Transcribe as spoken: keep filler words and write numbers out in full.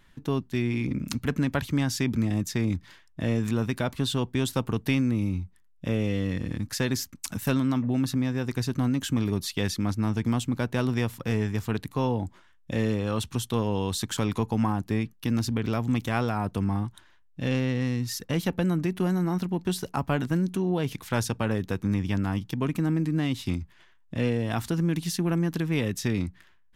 το ότι πρέπει να υπάρχει μια σύμπνοια, έτσι. Ε, δηλαδή κάποιος ο οποίος θα προτείνει, ε, ξέρεις, θέλω να μπούμε σε μια διαδικασία να ανοίξουμε λίγο τη σχέση μας, να δοκιμάσουμε κάτι άλλο διαφ, ε, διαφορετικό ε, ως προς το σεξουαλικό κομμάτι και να συμπεριλάβουμε και άλλα άτομα. Ε, έχει απέναντί του έναν άνθρωπο ο οποίος δεν του έχει εκφράσει απαραίτητα την ίδια ανάγκη και μπορεί και να μην την έχει. Ε, αυτό δημιουργεί σίγουρα μια τριβή, έτσι.